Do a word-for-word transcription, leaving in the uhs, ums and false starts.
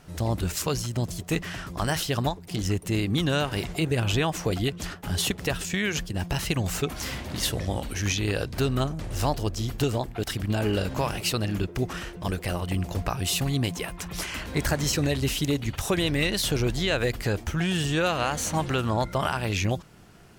de fausses identités en affirmant qu'ils étaient mineurs et hébergés en foyer. Un subterfuge qui n'a pas fait long feu. Ils seront jugés demain, vendredi, devant le tribunal correctionnel de Pau dans le cadre d'une comparution immédiate. Les traditionnels défilés du premier mai ce jeudi avec plusieurs rassemblements dans la région.